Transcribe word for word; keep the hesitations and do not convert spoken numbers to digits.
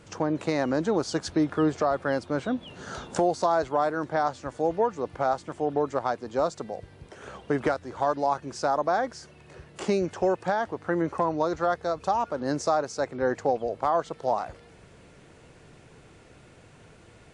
Twin cam engine with six-speed cruise drive transmission. Full-size rider and passenger floorboards, with the passenger floorboards are height adjustable. We've got the hard locking saddlebags, King Tour Pack with premium chrome luggage rack up top, and inside a secondary twelve volt power supply.